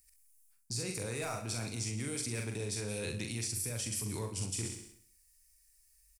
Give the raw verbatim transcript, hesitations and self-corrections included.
Zeker, ja. Er zijn ingenieurs die hebben deze, de eerste versies van die Orbison chip